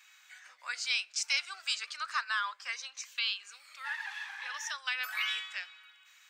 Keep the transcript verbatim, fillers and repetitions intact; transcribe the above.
Ô, gente, teve um vídeo aqui no canal que a gente fez um tour pelo celular da Bonita.